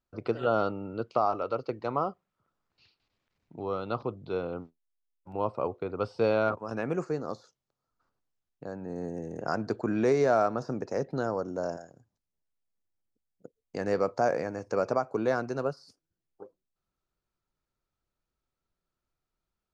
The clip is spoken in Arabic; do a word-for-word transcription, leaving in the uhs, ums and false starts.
بعد كده نطلع على إدارة الجامعة وناخد موافقة وكده. بس هنعمله فين أصلا؟ يعني عند كلية مثلا بتاعتنا، ولا يعني يبقى بتاع، يعني تبقى تبع الكلية عندنا بس؟